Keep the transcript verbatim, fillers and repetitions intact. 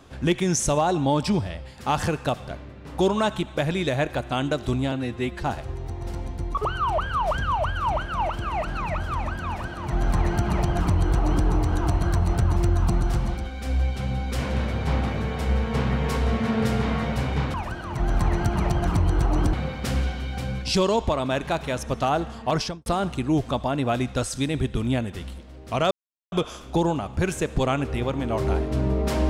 लेकिन सवाल मौजूद है, आखिर कब तक? कोरोना की पहली लहर का तांडव दुनिया ने देखा है। यूरोप और अमेरिका के अस्पताल और शमशान की रूह कंपाने वाली तस्वीरें भी दुनिया ने देखी और अब कोरोना फिर से पुराने तेवर में लौटा है।